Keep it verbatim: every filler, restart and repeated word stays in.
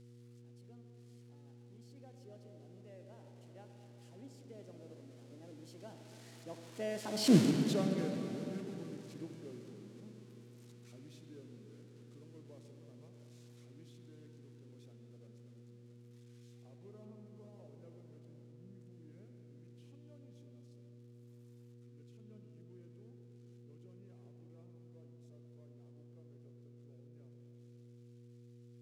지금 이 시가 지어진 연대가 대략 다윗 시대 정도로 봅니다. 왜냐하면 이 시가 역대상 십육 장에 기록되어 있거든요. 다윗 시대였는데 그런 걸 봐서는 아마 다윗 시대에 기록된 것이 아닌가라는 생각이 듭니다. 아브라함과 언약을 맺은 이후에 이미 천 년이 지났어요. 근데 천 년 이후에도 여전히 아브라함과 이삭과 야곱과 맺었던 그 언약,